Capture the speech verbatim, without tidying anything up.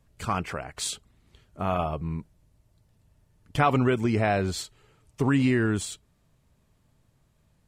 contracts. Um, Calvin Ridley has three years,